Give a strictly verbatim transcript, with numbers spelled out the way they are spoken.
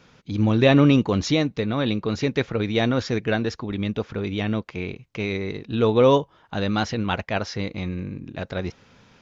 y moldean un inconsciente, ¿no? El inconsciente freudiano es el gran descubrimiento freudiano que, que logró además enmarcarse en la tradición.